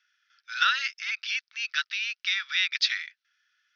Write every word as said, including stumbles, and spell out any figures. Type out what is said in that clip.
લય એ ગીતની ગતિ કે વેગ છે.